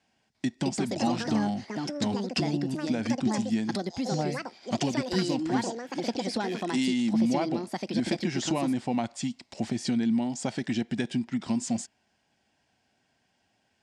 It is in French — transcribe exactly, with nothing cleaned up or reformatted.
étend ses branches dans, dans, dans toute la vie quotidienne, la vie quotidienne. À toi de plus en plus. À toi de plus en plus. Le fait que je sois en informatique professionnellement, ça fait que le fait que je sois en informatique professionnellement, ça fait que j'ai peut-être une plus grande sensibilité.